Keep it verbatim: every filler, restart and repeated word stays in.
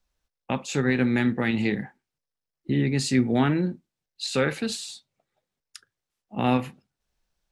obturator membrane here. Here you can see one surface of